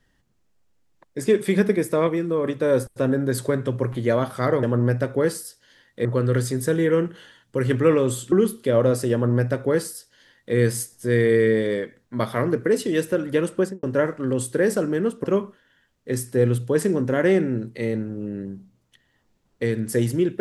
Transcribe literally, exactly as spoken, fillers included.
Es que fíjate que estaba viendo ahorita están en descuento porque ya bajaron, se llaman MetaQuest. Eh, cuando recién salieron, por ejemplo, los Plus, que ahora se llaman MetaQuest, este, bajaron de precio. Ya está, ya los puedes encontrar los tres al menos, pero este, los puedes encontrar en, en, en seis mil